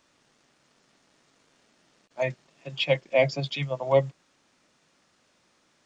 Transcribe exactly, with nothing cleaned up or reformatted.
I had checked Access Gmail on the web